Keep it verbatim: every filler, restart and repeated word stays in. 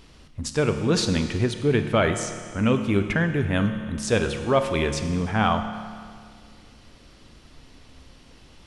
Instead of listening to his good advice, Pinocchio turned to him and said as roughly as he knew how,